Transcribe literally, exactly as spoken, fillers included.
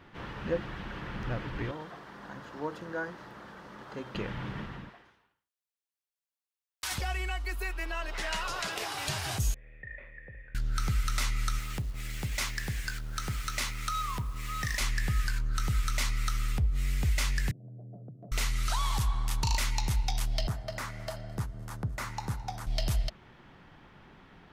Yep, that would be all. Thanks for watching, guys. Take care.